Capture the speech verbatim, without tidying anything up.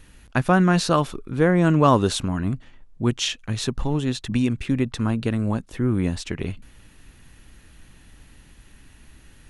I find myself very unwell this morning, which I suppose is to be imputed to my getting wet through yesterday.